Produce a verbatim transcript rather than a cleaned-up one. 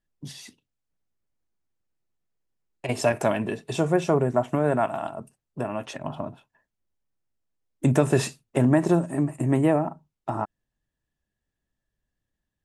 Sí, exactamente. Eso fue sobre las nueve de la, de la noche, más o menos. Entonces, el metro eh, me me lleva